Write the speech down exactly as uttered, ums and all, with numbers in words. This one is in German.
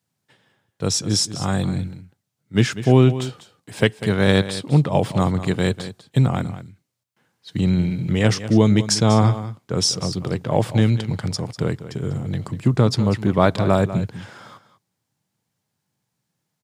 Das ist ein Mischpult, Effektgerät und Aufnahmegerät in einem. Das ist wie ein Mehrspur-Mixer, das also direkt aufnimmt. Man kann es auch direkt äh, an den Computer zum Beispiel weiterleiten.